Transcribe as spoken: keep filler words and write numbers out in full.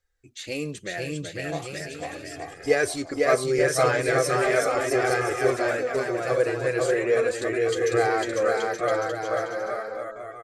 Change management. Yes, you could yes, probably yes, assign yes, assign yes, a full-time equivalent of an administrative to track, track, track, track.